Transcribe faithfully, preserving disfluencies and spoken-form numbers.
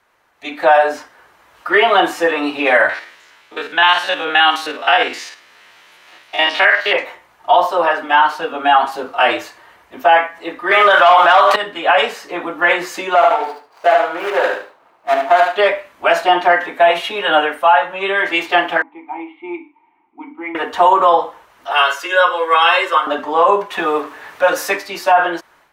because Greenland's sitting here with massive amounts of ice. Antarctic also has massive amounts of ice. In fact, if Greenland all melted the ice, it would raise sea level seven meters. Antarctic, West Antarctic ice sheet, another five meters. East Antarctic ice sheet would bring the total uh, sea level rise on the globe to about sixty-seven